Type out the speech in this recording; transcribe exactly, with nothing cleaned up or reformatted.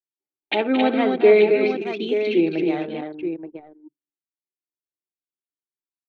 Everyone has Gary Vee's peace dream again.